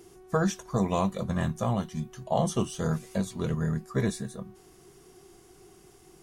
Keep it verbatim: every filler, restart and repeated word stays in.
first prologue of an anthology to also serve as literary criticism.